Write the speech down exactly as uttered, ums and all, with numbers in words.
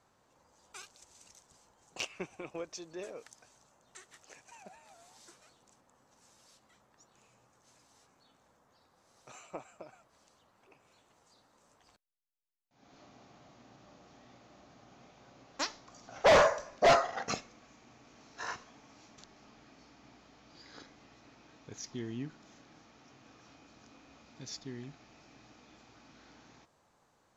What'd you do? That scare you? That scare you?